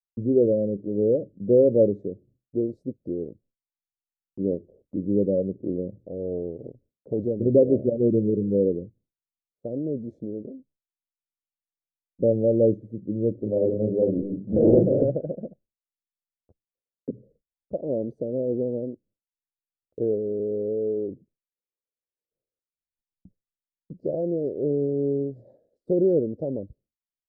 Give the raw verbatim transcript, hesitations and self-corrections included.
Gücü ve dayanıklılığı. D barışı. Gençlik diyorum. Yok. Gücü ve dayanıklılığı. Oo. Koca bir Ben de şu an öğreniyorum bu arada. Sen ne düşünüyordun? Ben vallahi hiçbir fikrim yoktu. Tamam, sana o zaman eee, yani eee, soruyorum, tamam.